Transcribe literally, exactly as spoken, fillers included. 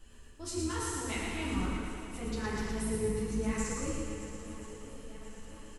Well, she must have met him, said John Tennyson enthusiastically.